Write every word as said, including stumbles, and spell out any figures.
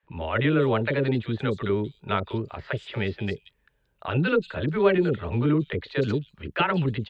Modular వంటగదిని చూసినప్పుడు నాకు అసహ్యం వేసింది. అందులో కలిపి వాడిన రంగులు, టెక్స్చర్లు వికారం పుట్టించాయి.